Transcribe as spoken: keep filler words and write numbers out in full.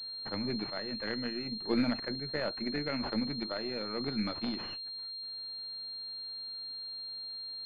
المساهمات الدفاعيه، انت ريال مدريد قلنا محتاج دفاع، تيجي ترجع للمساهمات الدفاعيه الراجل مفيش.